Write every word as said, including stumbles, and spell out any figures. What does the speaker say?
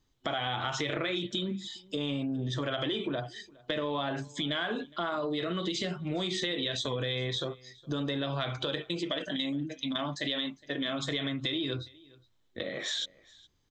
para hacer rating en, sobre la película, pero al final uh, hubieron noticias muy serias sobre eso, donde los actores principales también terminaron seriamente, terminaron seriamente heridos. Es